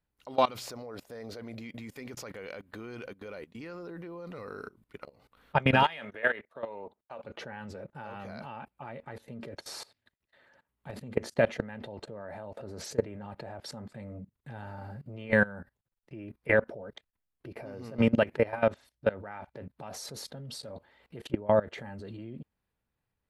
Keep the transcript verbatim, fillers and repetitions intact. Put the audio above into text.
a lot of similar things. I mean, do you, do you think it's like a, a good a good idea that they're doing, or you know? I mean, I am very pro public transit. Um, okay. I I think it's I think it's detrimental to our health as a city not to have something uh, near the airport, because mm-hmm. I mean, like they have the rapid bus system. So if you are a transit, you